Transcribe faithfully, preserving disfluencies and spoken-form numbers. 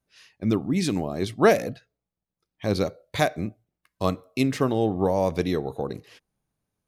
And the reason why is Red has a patent on internal raw video recording.